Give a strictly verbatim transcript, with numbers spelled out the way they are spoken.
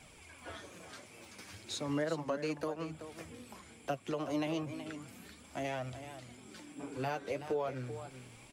So meron pa ditong tatlong inahin. Ayan. Lahat F one.